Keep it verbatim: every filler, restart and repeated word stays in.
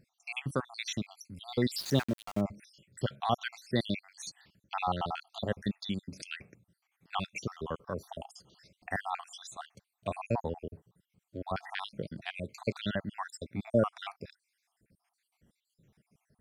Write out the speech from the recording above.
information is very similar to other things uh, that have been deemed like not true or, or false. And I was just like, oh, what happened? And I tried to learn more, like, more about it.